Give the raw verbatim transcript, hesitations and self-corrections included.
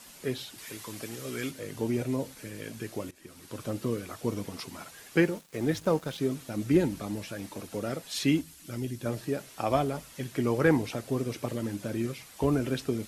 es el contenido del eh, gobierno eh, de coalición y, por tanto, el acuerdo con Sumar. Pero en esta ocasión también vamos a incorporar, si la militancia avala, el que logremos acuerdos parlamentarios con el resto de